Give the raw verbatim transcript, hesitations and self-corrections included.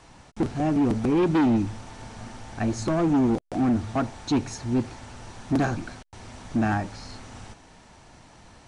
to have your baby. I saw you on Hot Chicks with duck bags.